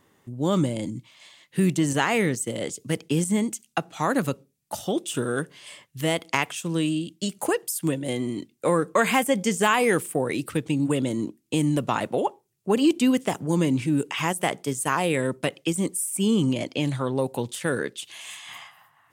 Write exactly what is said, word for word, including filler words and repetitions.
woman who desires it, but isn't a part of a culture that actually equips women or or has a desire for equipping women in the Bible. What do you do with that woman who has that desire but isn't seeing it in her local church?